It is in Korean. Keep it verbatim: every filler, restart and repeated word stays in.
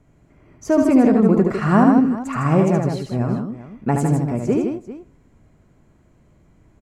수험생 여러분 모두 감 잘 잡으시고요. 마지막까지